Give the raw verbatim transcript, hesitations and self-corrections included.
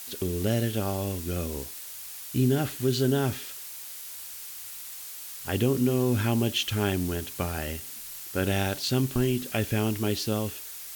let it all go. Enough was enough. I don't know how much time went by, but at some point I found myself